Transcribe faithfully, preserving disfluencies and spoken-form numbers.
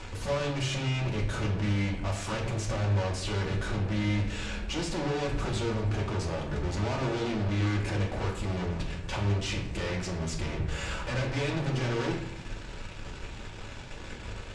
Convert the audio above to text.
flying machine, it could be a Frankenstein monster, it could be just a way of preserving pickles longer. There's a lot of really weird, kind of quirky and tongue-in-cheek gags in this game. And at the end of the generation,